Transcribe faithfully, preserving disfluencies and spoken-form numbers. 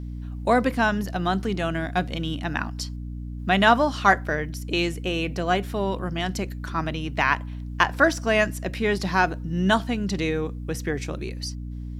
or becomes a monthly donor of any amount. My novel Heartbirds is a delightful romantic comedy that, at first glance, appears to have nothing to do with spiritual abuse.